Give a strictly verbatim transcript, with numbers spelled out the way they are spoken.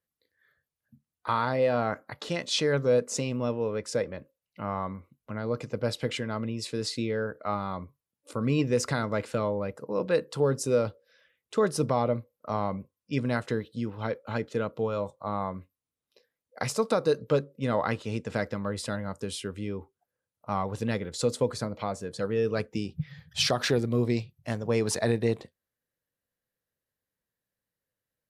I uh, I can't share that same level of excitement. Um, when I look at the Best Picture nominees for this year, um, for me, this kind of like fell like a little bit towards the towards the bottom. Um, even after you hy- hyped it up, Boyle. Um, I still thought that, but you know, I hate the fact that I'm already starting off this review uh, with a negative. So let's focus on the positives. I really like the structure of the movie and the way it was edited.